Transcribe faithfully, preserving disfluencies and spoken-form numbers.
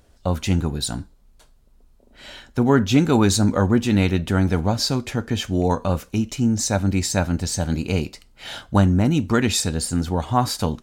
of Jingoism. The word Jingoism originated during the Russo-Turkish War of eighteen seventy-seven to seventy-eight, when many British citizens were hostile